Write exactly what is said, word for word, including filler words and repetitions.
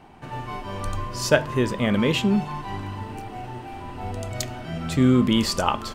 set his animation to be stopped.